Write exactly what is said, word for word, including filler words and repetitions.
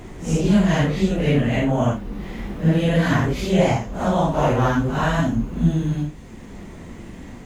สิ่งที่ทำงานพี่เป็นเหมือนไอ้หมดมันมีปัญหาที่พี่แหละต้องลองปล่อยวางบ้างอืม